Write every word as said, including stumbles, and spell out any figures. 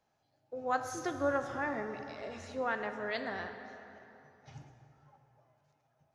What's the good of home if you are never in it?